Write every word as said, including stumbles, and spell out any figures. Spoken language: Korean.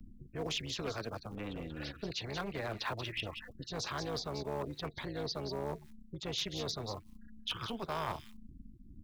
백오십이석을 가져갔잖아요. 근데 재미난 게 잘 보십시오. 이천사년 선거, 이천팔년 선거, 이천십이년 선거 전부 다